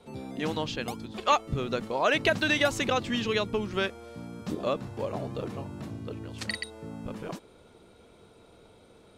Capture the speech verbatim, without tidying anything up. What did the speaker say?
Et on enchaîne hein, tout de suite. Hop, euh, d'accord. Allez, quatre de dégâts, c'est gratuit, je regarde pas où je vais. Hop, voilà, on dodge, hein. On dodge bien sûr. Pas peur.